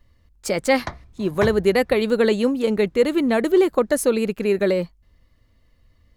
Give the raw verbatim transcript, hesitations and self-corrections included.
சேச்சே, இவ்வளவு திடக்கழிவுகளையும் எங்கள் தெருவின் நடுவிலே கொட்ட சொல்லியிருக்கிறீர்களே